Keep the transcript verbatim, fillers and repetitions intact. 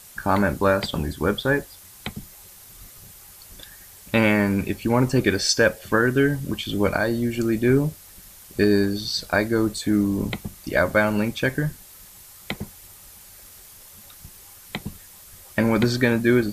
comment blast on these websites. And if you want to take it a step further, which is what I usually do, is I go to the outbound link checker. And what this is going to do is